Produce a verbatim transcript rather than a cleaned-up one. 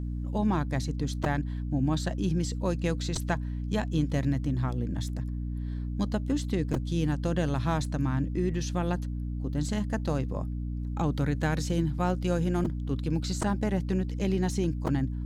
omaa käsitystään muun muassa ihmisoikeuksista ja internetin hallinnasta. Mutta pystyykö Kiina todella haastamaan Yhdysvallat, kuten se ehkä toivoo? Autoritaarisiin valtioihin on tutkimuksissaan perehtynyt Elina Sinkkonen